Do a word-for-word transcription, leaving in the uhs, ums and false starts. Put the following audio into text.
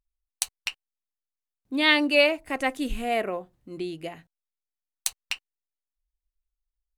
Nyange kata kihero ndiga.